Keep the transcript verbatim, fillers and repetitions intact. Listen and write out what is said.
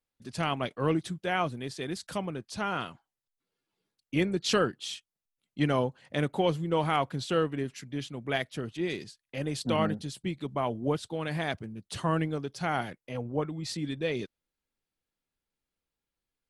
at the time, like early two thousand, they said it's coming a time in the church, you know, and of course we know how conservative traditional black church is. And they started mm-hmm. to speak about what's going to happen, the turning of the tide. And what do we see today?